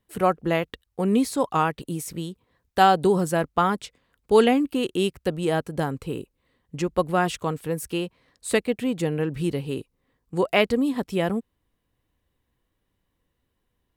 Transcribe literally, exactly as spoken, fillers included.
فرٹبلیٹ انیس سو آٹھ عیسوی تا دو ہزار پانچ پولینڈ کے ایک طبیعیات دان تھے جو پگواش کانفرنس کے سیکریٹری جنرل بھی رہے وہ ایٹمی ہتھیاروں